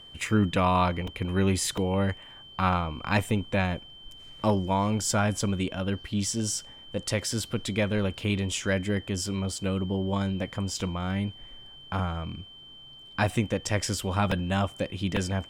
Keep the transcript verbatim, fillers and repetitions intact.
a true dog and can really score. Um, I think that alongside some of the other pieces that Texas put together, like Hayden Shredrick is the most notable one that comes to mind. Um, I think that Texas will have enough that he doesn't have